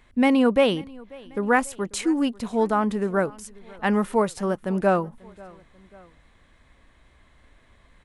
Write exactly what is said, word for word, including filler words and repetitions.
Many obeyed. The rest were too weak to hold on to the ropes and were forced to let them go.